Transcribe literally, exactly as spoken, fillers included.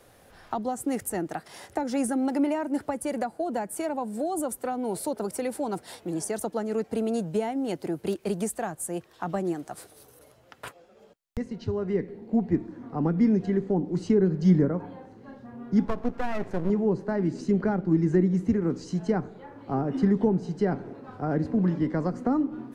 областных центрах. Также из-за многомиллиардных потерь дохода от серого ввоза в страну сотовых телефонов министерство планирует применить биометрию при регистрации абонентов. Если человек купит мобильный телефон у серых дилеров и попытается в него ставить сим-карту или зарегистрировать в сетях, телеком-сетях Республики Казахстан,